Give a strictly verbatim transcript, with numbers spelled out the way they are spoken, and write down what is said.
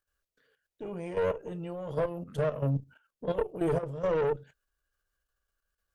to hear in your hometown what we have heard